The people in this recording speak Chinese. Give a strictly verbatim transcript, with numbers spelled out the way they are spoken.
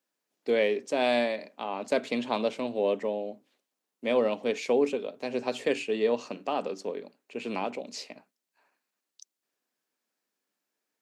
对，在啊、在平常的生活中，没有人会收这个，但是它确实也有很大的作用。这是哪种钱？